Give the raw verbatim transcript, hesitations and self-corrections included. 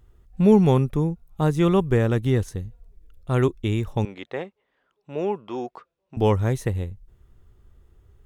মোৰ মনটো আজি অলপ বেয়া লাগি আছে আৰু এই সংগীতে মোৰ দুখ বঢ়াইছেহে।